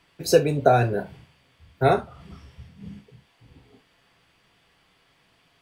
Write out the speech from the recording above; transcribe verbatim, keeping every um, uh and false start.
sa bintana. Ha?